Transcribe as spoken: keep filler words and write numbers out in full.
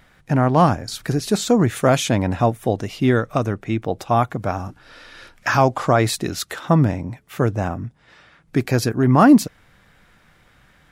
in our lives, because it's just so refreshing and helpful to hear other people talk about how Christ is coming for them, because it reminds us